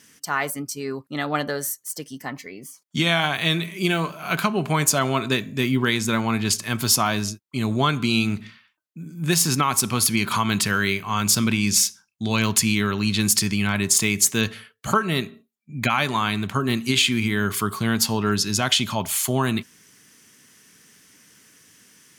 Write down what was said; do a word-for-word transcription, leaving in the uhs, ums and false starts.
ties into, you know, one of those sticky countries. Yeah. And, you know, a couple of points I want that, that you raised that I want to just emphasize, you know, one being, this is not supposed to be a commentary on somebody's loyalty or allegiance to the United States. The pertinent guideline, the pertinent issue here for clearance holders is actually called foreign